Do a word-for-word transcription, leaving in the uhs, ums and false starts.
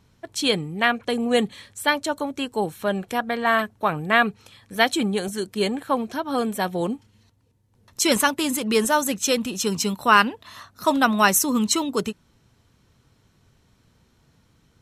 Phát triển Nam Tây Nguyên sang cho công ty cổ phần Capella Quảng Nam, giá chuyển nhượng dự kiến không thấp hơn giá vốn. Chuyển sang tin diễn biến giao dịch trên thị trường chứng khoán, không nằm ngoài xu hướng chung của thị